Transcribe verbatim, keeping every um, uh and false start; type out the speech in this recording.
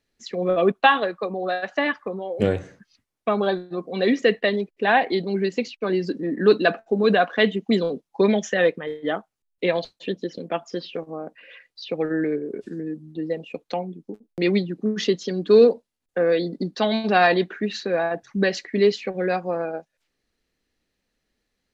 si on va autre part, comment on va faire, comment on... Ouais. Enfin bref, donc on a eu cette panique-là, et donc je sais que sur les, la promo d'après, du coup, ils ont commencé avec Maya, et ensuite ils sont partis sur, euh, sur le, le deuxième sur Tank, du coup. Mais oui, du coup, chez Timto, euh, ils, ils tendent à aller plus, à tout basculer sur leur... Euh,